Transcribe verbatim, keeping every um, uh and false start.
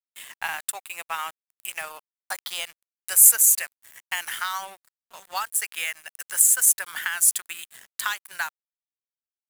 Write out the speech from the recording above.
uh, talking about, you know, again, the system and how, once again, the system has to be tightened up